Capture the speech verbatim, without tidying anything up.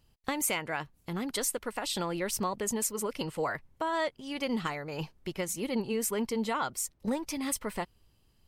I'm Sandra, and I'm just the professional your small business was looking for. But you didn't hire me because you didn't use LinkedIn Jobs. LinkedIn has perfect.